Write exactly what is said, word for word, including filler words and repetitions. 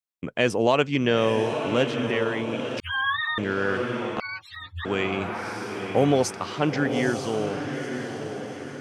As a lot of you know, legendary singer, almost a hundred years old.